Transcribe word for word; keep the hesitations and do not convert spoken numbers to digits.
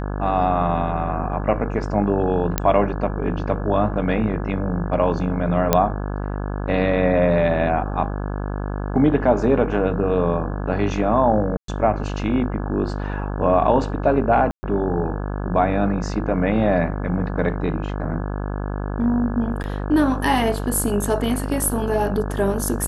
A, a própria questão do, do farol de, Itapu, de Itapuã também, ele tem um farolzinho menor lá. É, a comida caseira de, do, da região, os pratos típicos, a hospitalidade do, do baiano em si também é, é muito característica, né? Uhum. Não, é, tipo assim, só tem essa questão da, do trânsito que